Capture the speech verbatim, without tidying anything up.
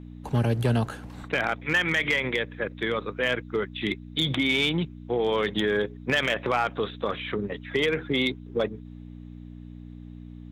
maradjanak. Tehát nem megengedhető az az erkölcsi igény, hogy nemet változtasson egy férfi, vagy